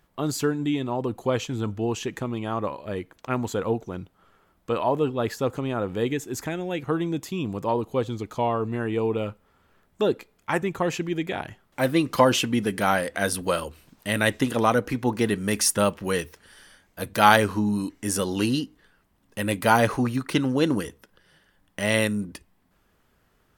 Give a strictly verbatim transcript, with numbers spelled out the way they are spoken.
uncertainty and all the questions and bullshit coming out of, like, I almost said Oakland, but all the like stuff coming out of Vegas is kind of like hurting the team with all the questions of Carr, Mariota. Look, I think Carr should be the guy. I think Carr should be the guy as well. And I think a lot of people get it mixed up with a guy who is elite and a guy who you can win with. And